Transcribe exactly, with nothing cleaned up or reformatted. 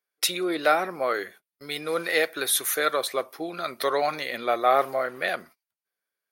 tiuj larmoj, mi nun eble suferos la punon droni en la larmoj mem.